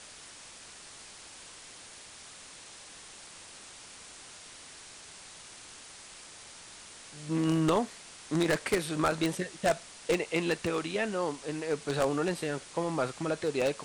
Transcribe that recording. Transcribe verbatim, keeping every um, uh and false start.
No, mira que eso es más bien, se- o sea, en, en la teoría no, en, eh, pues a uno le enseñan como más como la teoría de